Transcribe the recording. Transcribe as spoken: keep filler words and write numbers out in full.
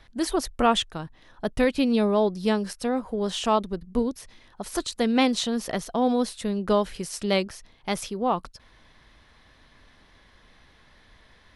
This was Proshka, a thirteen-year-old youngster who was shod with boots of such dimensions as almost to engulf his legs as he walked.